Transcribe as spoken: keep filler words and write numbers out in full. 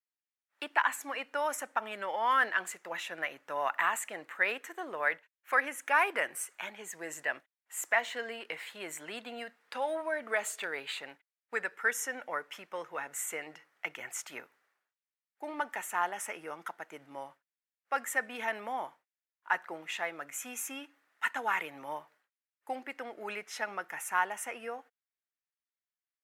Itaas mo ito sa Panginoon ang sitwasyon na ito. Ask and pray to the Lord for His guidance and His wisdom, especially if He is leading you toward restoration with a person or people who have sinned against you. Kung magkasala sa iyo ang kapatid mo, pagsabihan mo. At kung siya'y magsisi, patawarin mo. Kung pitong ulit siyang magkasala sa iyo,